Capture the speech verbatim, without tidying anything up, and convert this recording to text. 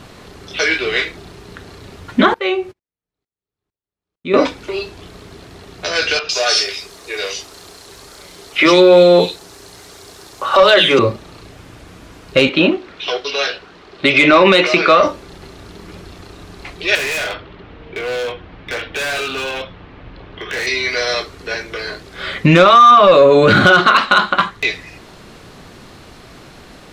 How you doing? Nothing. You? Oh, cool. I'm just vibing, you know. You... How old are you? eighteen? How old am I? Did you know Mexico? Yeah, yeah. You know, cartello, cocaina, bang bang. No!